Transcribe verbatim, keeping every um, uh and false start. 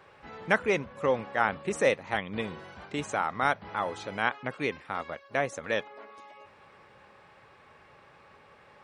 นักเรียนโครงการพิเศษแห่งหนึ่งที่สามารถเอาชนะนักเรียนฮาร์วาร์ดได้สำเร็จ